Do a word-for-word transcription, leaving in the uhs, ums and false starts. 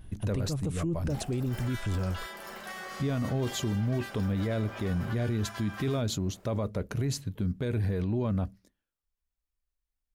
Think of the fruit that's waiting to be preserved. Pian Ootsuun muuttomme jälkeen järjestyi tilaisuus tavata kristityn perheen luona